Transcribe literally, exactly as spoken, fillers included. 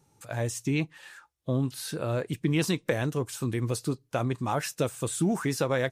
heißt die. Und äh, ich bin jetzt nicht beeindruckt von dem, was du damit machst. Der Versuch ist aber ja